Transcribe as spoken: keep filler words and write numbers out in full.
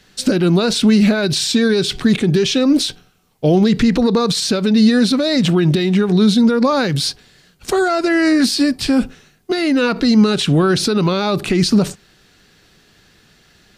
that unless we had serious preconditions, only people above seventy years of age were in danger of losing their lives. For others, it uh, may not be much worse than a mild case of the